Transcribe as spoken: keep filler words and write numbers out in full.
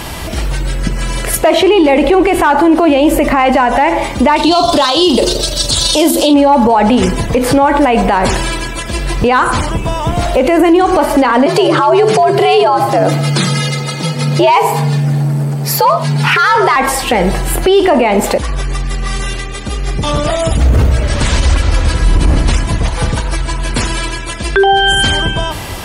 Specially लड़कियों के साथ उनको यही सिखाया जाता है that your pride is in your body. It's not like that. या it is in your personality, how you portray yourself. Yes, so have that strength, speak against it.